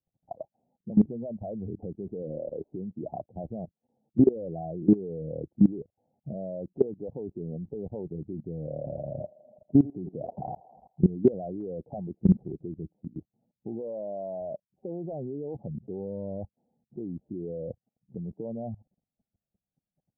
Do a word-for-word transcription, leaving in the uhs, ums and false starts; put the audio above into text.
好了，那么现在台北的这个选举哈，好像越来越激烈，呃，各个候选人背后的这个支持者哈，也越来越看不清楚这个局。不过社会上也有很多这些怎么说呢？